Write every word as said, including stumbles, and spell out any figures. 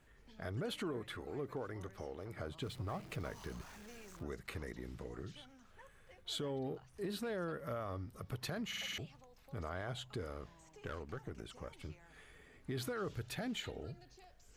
And Mister O'Toole, according to polling, has just not connected with Canadian voters. So is there um, a potential, and I asked uh, Darrell Bricker this question, is there a potential